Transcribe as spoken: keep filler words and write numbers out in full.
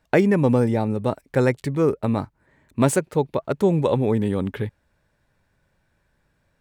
ꯑꯩꯅ ꯃꯃꯜ ꯌꯥꯝꯂꯕ ꯀꯜꯂꯦꯛꯇꯤꯕꯜ ꯑꯃ ꯃꯁꯛ ꯊꯣꯛꯄ ꯑꯇꯣꯡꯕ ꯑꯃ ꯑꯣꯏꯅ ꯌꯣꯟꯈ꯭ꯔꯦ꯫